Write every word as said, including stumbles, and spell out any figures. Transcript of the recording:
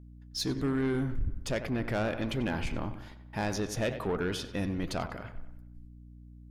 Subaru Technica International has its headquarters in Mitaka.